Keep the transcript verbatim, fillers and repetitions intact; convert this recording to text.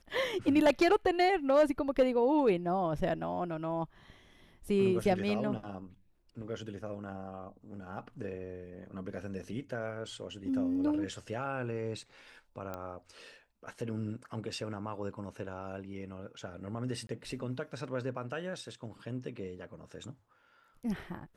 Y ni la quiero tener, ¿no? Así como que digo, uy, no, o sea, no, no, no. Sí, si a mí no... Una, ¿Nunca has utilizado una, una app, de una aplicación de citas? ¿O has utilizado no. las redes sociales para hacer un, aunque sea un amago de conocer a alguien? O, o sea, normalmente si, te, si contactas a través de pantallas es con gente que ya conoces, ¿no? Ajá.